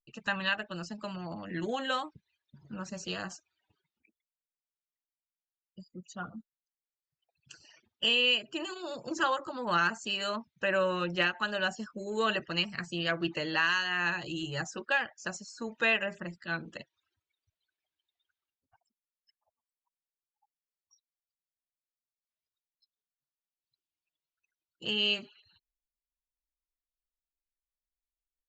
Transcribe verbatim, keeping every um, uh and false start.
que también la reconocen como lulo. No sé si has escuchado. Eh, tiene un, un sabor como ácido, pero ya cuando lo haces jugo le pones así agüita helada y azúcar, se hace súper refrescante. Eh,